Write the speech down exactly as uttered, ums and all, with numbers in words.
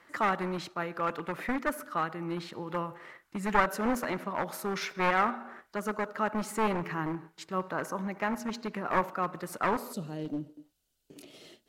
gerade nicht bei Gott oder fühlt das gerade nicht oder die Situation ist einfach auch so schwer, dass er Gott gerade nicht sehen kann. Ich glaube, da ist auch eine ganz wichtige Aufgabe, das auszuhalten.